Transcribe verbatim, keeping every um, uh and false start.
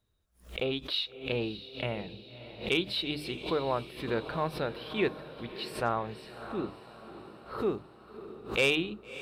H A N. H is equivalent to the consonant H, which sounds H. H. A